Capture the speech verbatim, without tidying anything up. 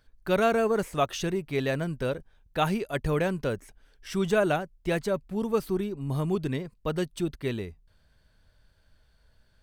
करारावर स्वाक्षरी केल्यानंतर काही आठवड्यांतच शुजाला त्याच्या पूर्वसुरी महमूदने पदच्युत केले.